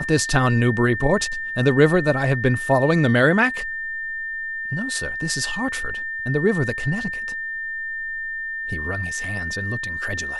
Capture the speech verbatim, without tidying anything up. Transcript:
this town Newburyport, and the river that I have been following, the Merrimack? No, sir, this is Hartford, and the river the Connecticut. He wrung his hands and looked incredulous.